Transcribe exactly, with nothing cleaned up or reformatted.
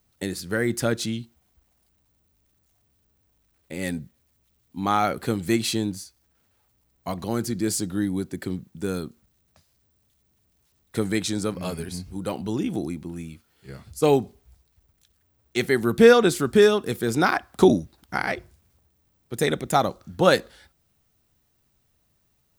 and it's very touchy. And my convictions are going to disagree with the com- the convictions of mm-hmm. others who don't believe what we believe. Yeah. So if it repealed, it's repealed. If it's not, cool. All right. Potato, potato. But